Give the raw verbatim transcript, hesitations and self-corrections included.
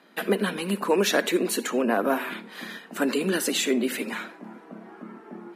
Ich habe mit einer Menge komischer Typen zu tun, aber von dem lasse ich schön die Finger.